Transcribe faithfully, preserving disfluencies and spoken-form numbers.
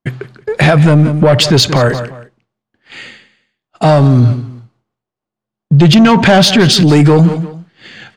have them watch this part. Um, did you know, Pastor, it's legal